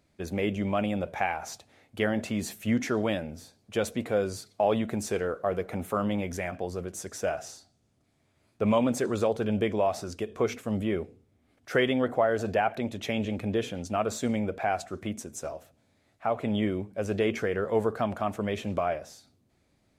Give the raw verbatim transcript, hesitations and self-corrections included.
has made you money in the past guarantees future wins just because all you consider are the confirming examples of its success. The moments it resulted in big losses get pushed from view. Trading requires adapting to changing conditions, not assuming the past repeats itself. How can you, as a day trader, overcome confirmation bias?